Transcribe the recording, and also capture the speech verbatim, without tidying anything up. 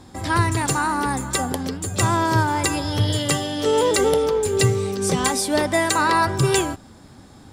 സ്ഥാനമാർഗം പാരിൽ ശാശ്വതമാം